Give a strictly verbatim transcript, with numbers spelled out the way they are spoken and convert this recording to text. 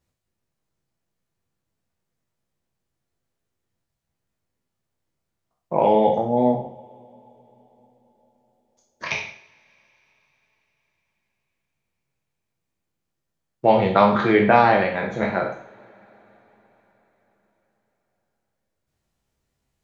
อ๋ออ๋อมองเห็นตอนกลางคืนได้อะไรอย่างนั้นใช่ไหมครับ